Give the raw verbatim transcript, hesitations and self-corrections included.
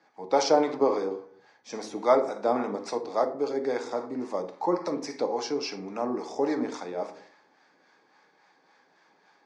באותה שעה נתברר שמסוגל אדם למצות רק ברגע אחד בלבד כל תמצית העושר שמונה לו לכל ימי חייו,